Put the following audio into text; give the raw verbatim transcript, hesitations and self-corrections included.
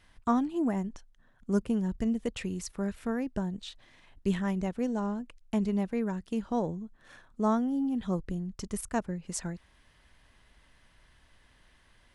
On he went, looking up into the trees for a furry bunch behind every log and in every rocky hole, longing and hoping to discover his heart.